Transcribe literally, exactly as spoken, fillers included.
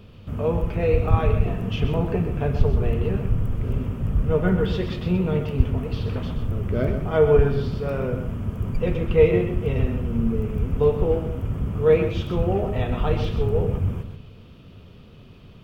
O K I N, Shamokin, Pennsylvania, November sixteenth, nineteen twenty-six. Okay. I was uh, educated in the local grade school and high school